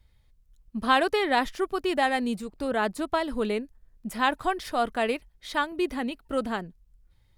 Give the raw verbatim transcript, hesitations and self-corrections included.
ভারতের রাষ্ট্রপতি দ্বারা নিযুক্ত রাজ্যপাল হলেন ঝাড়খণ্ড সরকারের সাংবিধানিক প্রধান।